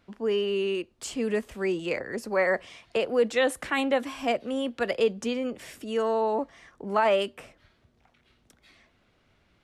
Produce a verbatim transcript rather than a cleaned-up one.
two to three years where it would just kind of hit me, but it didn't feel like